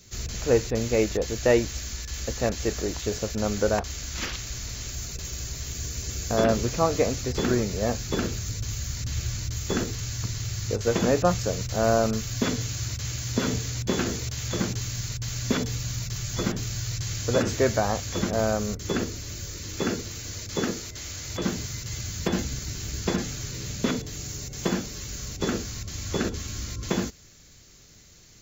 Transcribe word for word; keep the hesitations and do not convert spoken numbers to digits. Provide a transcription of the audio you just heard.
Clear to engage at the date. Attempted breaches have numbered out. Um, we can't get into this room yet because there's no button. Um, so let's go back. Um,